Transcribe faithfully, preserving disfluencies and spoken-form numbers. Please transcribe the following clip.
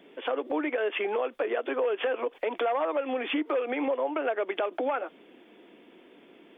de Salud Pública designó al pediátrico del Cerro, enclavado en el municipio del mismo nombre en la capital cubana.